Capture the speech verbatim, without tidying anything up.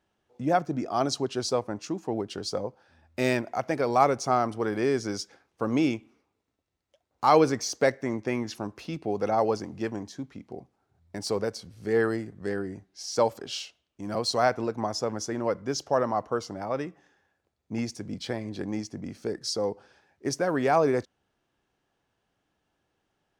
You have to be honest with yourself and truthful with yourself. And I think a lot of times what it is, is for me, I was expecting things from people that I wasn't giving to people. And so that's very, very selfish, you know? So I had to look at myself and say, you know what, this part of my personality needs to be changed. It needs to be fixed. So it's that reality that